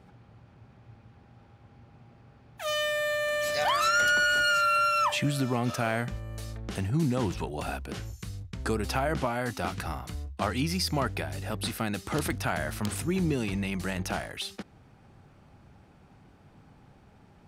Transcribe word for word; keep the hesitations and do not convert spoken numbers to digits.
Choose the wrong tire, and who knows what will happen. Go to tire buyer dot com. Our Easy Smart Guide helps you find the perfect tire from three million name brand tires.